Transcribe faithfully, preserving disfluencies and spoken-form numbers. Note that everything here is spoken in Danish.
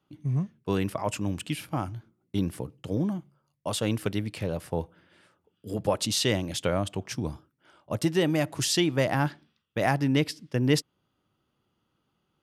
Mm-hmm. Både inden for autonom skibsfart, inden for droner, og så inden for det, vi kalder for robotisering af større strukturer. Og det der med at kunne se, hvad er, hvad er det næste, den næste